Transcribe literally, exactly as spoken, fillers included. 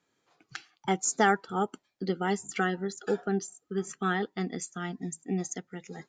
At startup, device drivers open this file and assign in a separate letter.